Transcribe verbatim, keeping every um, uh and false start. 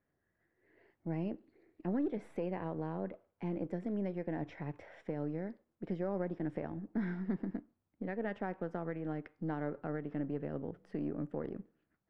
right? I want you to say that out loud. And it doesn't mean that you're going to attract failure, because you're already going to fail. You're not going to attract what's already like not already going to be available to you and for you.